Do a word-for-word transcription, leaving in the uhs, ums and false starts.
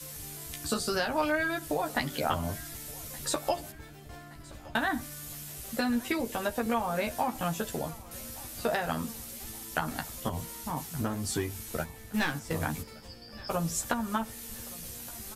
Så, så där håller det väl på, tänker jag. Ja. Så åtta, den fjortonde februari arton tjugotvå så är de framme. Ja. Ja. Nancy Frank. Nancy Frank. Och de stannar